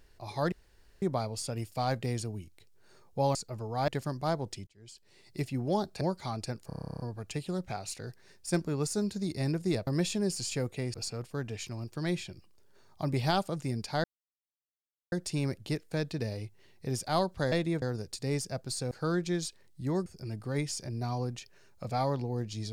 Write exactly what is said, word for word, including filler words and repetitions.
a Hardy Bible study five days a week. While a variety of different Bible teachers, if you want more content from a particular pastor, simply listen to the end of the episode. Our mission is to showcase the episode for additional information. On behalf of the entire team at Get Fed Today, it is our prayer that today's episode encourages your growth in the grace and knowledge of our Lord Jesus